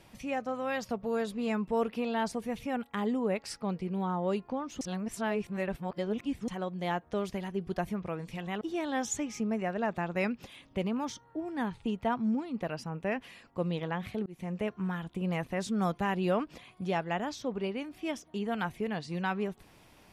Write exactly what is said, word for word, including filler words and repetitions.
Decía todo esto, pues bien, porque la asociación ALUEX continúa hoy con su salón de actos de la Diputación Provincial de Álava. Y a las seis y media de la tarde tenemos una cita muy interesante con Miguel Ángel Vicente Martínez, es notario y hablará sobre herencias y donaciones y una vez